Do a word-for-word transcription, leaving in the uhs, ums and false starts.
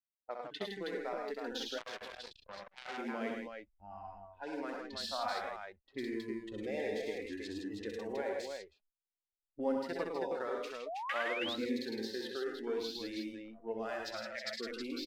uh, particularly about different strategies, how you might, uh, how you might decide to, to manage gauges in, in different ways. One typical approach uh, that was used in this history was the reliance on expertise.